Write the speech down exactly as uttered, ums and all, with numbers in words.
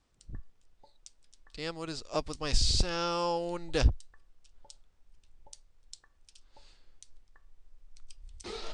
Damn, what is up with my sound?